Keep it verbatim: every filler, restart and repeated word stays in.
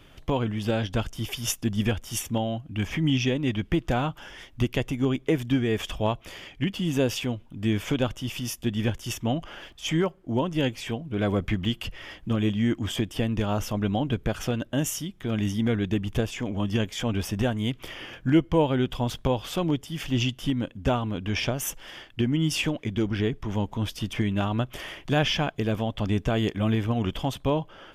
Sport et l'usage d'artifices de divertissement, de fumigènes et de pétards des catégories F deux et F trois, l'utilisation des feux d'artifice de divertissement sur ou en direction de la voie publique, dans les lieux où se tiennent des rassemblements de personnes ainsi que dans les immeubles d'habitation ou en direction de ces derniers, le port et le transport sans motif légitime d'armes de chasse, de munitions et d'objets pouvant constituer une arme, l'achat et la vente en détail, l'enlèvement ou le transport